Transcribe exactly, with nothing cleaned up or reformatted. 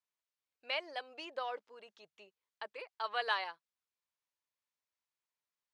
ਮੈਂ ਲੰਬੀ ਦੌੜ ਪੂਰੀ ਕੀਤੀ ਅਤੇ ਅੱਵਲ ਆਇਆ।